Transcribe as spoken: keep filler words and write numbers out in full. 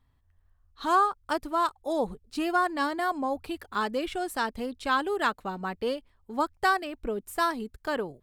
હા અથવા ઓહ જેવા નાના મૌખિક આદેશો સાથે ચાલુ રાખવા માટે વક્તાને પ્રોત્સાહિત કરો.